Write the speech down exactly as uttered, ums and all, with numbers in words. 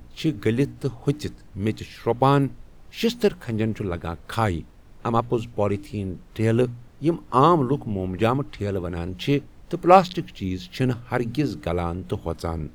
چھِ گٔلِتھ تہٕ ہۄژِتھ میٚژِ شرٛوپان، شِشتٕر کھنجن چھُ لگان کھَے، اَماپوٚز پالیٖتھیٖن ٹھیلہٕ یِم عام لُکھ مومجامہٕ ٹھیلہٕ ونان چھِ تہٕ پلاسٹِک چیٖز چھِنہٕ ہرگِز گلان تہٕ ہۄژان۔